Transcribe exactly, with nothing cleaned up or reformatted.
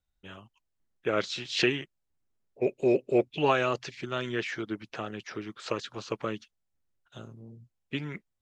Ya. Gerçi şey, o, o okul hayatı falan yaşıyordu bir tane çocuk, saçma sapan. Yani, bilmiyorum.